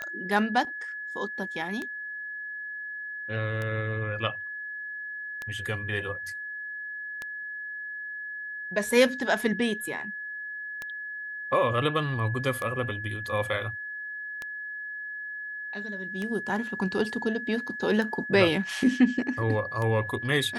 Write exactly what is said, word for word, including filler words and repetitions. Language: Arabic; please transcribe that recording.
جنبك في اوضتك يعني؟ أه لا، مش جنبي دلوقتي. بس هي بتبقى في البيت يعني؟ اه غالبا موجودة في أغلب البيوت، اه فعلا. اغلب البيوت؟ عارف لو كنت قلت كل البيوت كنت اقول لك لا، كوباية. هو هو كو... ماشي،